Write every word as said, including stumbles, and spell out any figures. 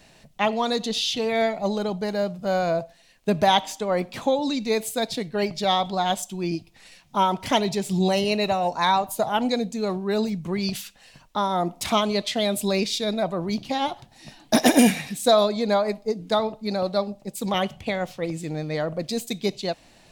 I want to just share a little bit of the, the backstory. Coley did such a great job last week, um, kind of just laying it all out. So I'm going to do a really brief um, Tanya translation of a recap. So, you know, it, it don't, you know, don't, it's my paraphrasing in there, but just to get you